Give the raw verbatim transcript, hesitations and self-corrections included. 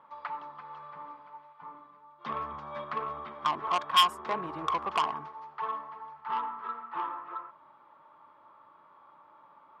Ein Podcast der Mediengruppe Bayern.